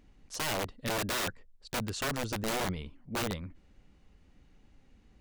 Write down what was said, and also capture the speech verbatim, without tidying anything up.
Outside, in the dark, stood the soldiers of the enemy, waiting.